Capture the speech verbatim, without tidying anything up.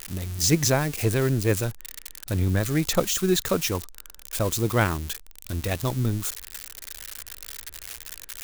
and then zigzag hither and thither, and whomever he touched with his cudgel fell to the ground and dared not move.